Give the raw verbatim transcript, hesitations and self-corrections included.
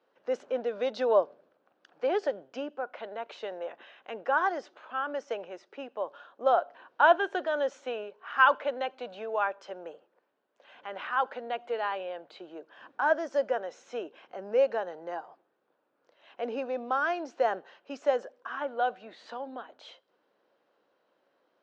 this individual, there's a deeper connection there. And God is promising his people, look, others are going to see how connected you are to me and how connected I am to you. Others are going to see, and they're going to know. And he reminds them, he says, I love you so much